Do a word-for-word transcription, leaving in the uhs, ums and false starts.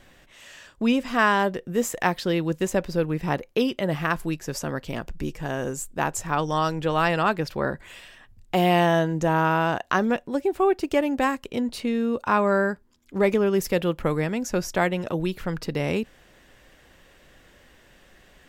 We've had this actually with this episode, we've had eight and a half weeks of summer camp because that's how long July and August were. And uh, I'm looking forward to getting back into our regularly scheduled programming. So starting a week from today,